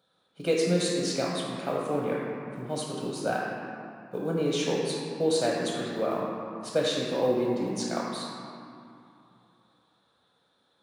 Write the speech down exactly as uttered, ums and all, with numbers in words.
He gets most of his scouts from California, from hospitals there, but when he is shot, Horsehead does pretty well, especially for old Indian scouts.